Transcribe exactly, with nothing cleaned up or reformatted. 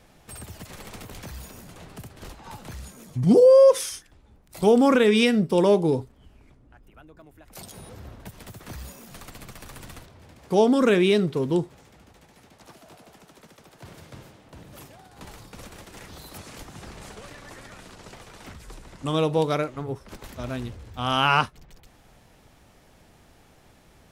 ¡Buf! ¿Cómo reviento, loco? ¿Cómo reviento, tú? No me lo puedo cargar. No, uf, araña. ¡Ah!